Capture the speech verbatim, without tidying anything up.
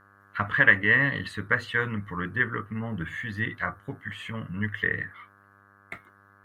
Après la guerre, il se passionne pour le développement de fusées à propulsion nucléaire.